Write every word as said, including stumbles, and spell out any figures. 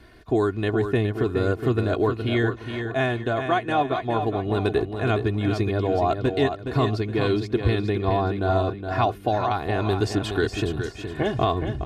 cord and everything, and everything for the for, for the, the network, for the here. network here. And, uh, and right now I've got right Marvel Unlimited, Unlimited, and I've been using it a lot, it but it lot, comes and goes depending, depending on uh, how far I am in the subscription. Um,